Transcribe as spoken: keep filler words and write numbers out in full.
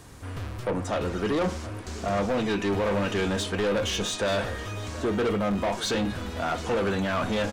from the title of the video. Uh, what I'm going to do, what I want to do in this video, let's just uh, do a bit of an unboxing, uh, pull everything out here.